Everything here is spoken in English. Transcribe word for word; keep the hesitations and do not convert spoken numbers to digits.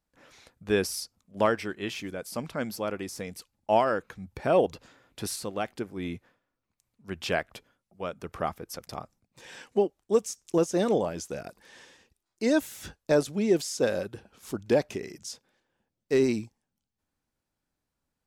this larger issue that sometimes Latter-day Saints are compelled to selectively reject what the prophets have taught. Well, let's let's analyze that. If, as we have said for decades, a